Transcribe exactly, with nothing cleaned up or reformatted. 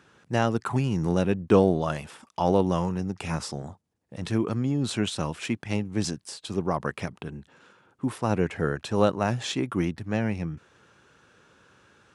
Now the queen led a dull life, all alone in the castle, and to amuse herself she paid visits to the robber captain, who flattered her till at last she agreed to marry him.